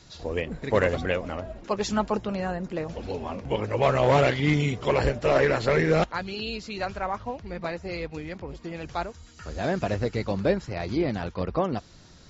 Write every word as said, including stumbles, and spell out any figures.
Pues bien, por el empleo, una vez. Porque es una oportunidad de empleo. Pues bueno, porque nos van a ahogar aquí con las entradas y las salidas. A mí, si dan trabajo, me parece muy bien, porque estoy en el paro. Pues ya ven, parece que convence allí en Alcorcón.